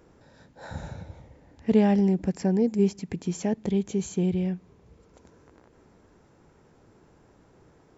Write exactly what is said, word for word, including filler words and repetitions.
реальные пацаны двести пятьдесят третья серия